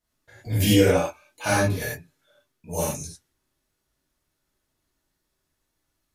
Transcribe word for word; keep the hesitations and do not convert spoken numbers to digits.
Veera Pandian won.